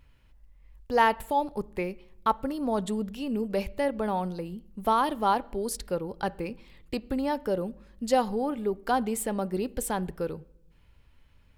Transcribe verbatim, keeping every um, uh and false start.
Platform ਉੱਤੇ ਆਪਣੀ ਮੌਜੂਦਗੀ ਨੂੰ ਬਿਹਤਰ ਬਣਾਉਣ ਲਈ ਵਾਰ ਵਾਰ ਪੋਸਟ ਕਰੋ ਅਤੇ ਟਿੱਪਣੀਆਂ ਕਰੋ ਜਾਂ ਹੋਰ ਲੋਕਾਂ ਦੀ ਸਮੱਗਰੀ ਪਸੰਦ ਕਰੋ।